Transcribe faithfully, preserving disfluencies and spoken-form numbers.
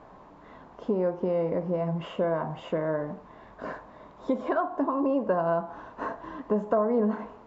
Okay, okay, okay, I'm sure, I'm sure. You cannot tell me the the storyline